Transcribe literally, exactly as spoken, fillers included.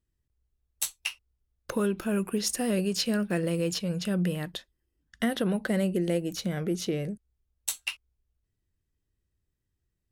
Pol Paracristayo gicito ka lega i ceng cabit, ento mukene gilega i ceng abicel.